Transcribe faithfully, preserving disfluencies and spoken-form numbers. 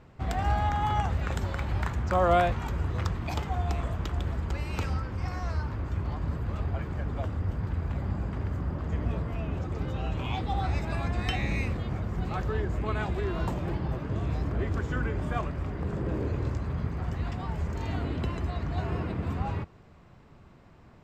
It's all right. It spun out weird. He for sure didn't sell it.